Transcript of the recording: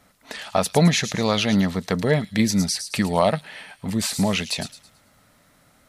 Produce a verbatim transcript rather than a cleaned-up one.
А с помощью приложения вэ тэ бэ Business кью ар вы сможете